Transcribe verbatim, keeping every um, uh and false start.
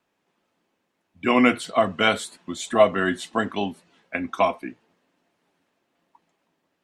Doughnuts are best with strawberry sprinkles and coffee.